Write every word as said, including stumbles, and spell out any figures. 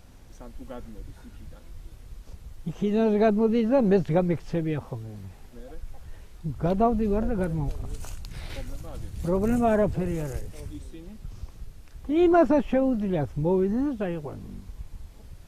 სამ თუ გადმოდის იქიდან. იქიდან გადმოდის და მეც გამიქცევია ხოლმე. გადავდივარ და გადმოვყავ. პრობლემა არაფერი არ არის. ისინი იმასაც შეუძლიათ მოვიდნენ და წაიყვნენ.